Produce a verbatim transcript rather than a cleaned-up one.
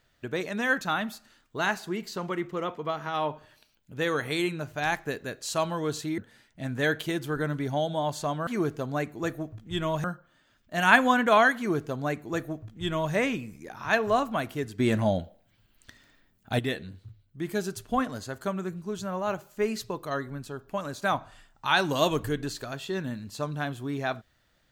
debate. And there are times, last week somebody put up about how they were hating the fact that, that summer was here and their kids were going to be home all summer. Argue with them, like, like you know, and I wanted to argue with them, like, like you know, hey, I love my kids being home. I didn't, because it's pointless. I've come to the conclusion that a lot of Facebook arguments are pointless. Now, I love a good discussion, and sometimes we have